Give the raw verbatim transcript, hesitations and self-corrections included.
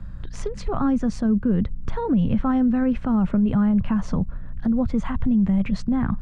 Since your eyes are so good, tell me if I am very far from the Iron Castle, and what is happening there just now.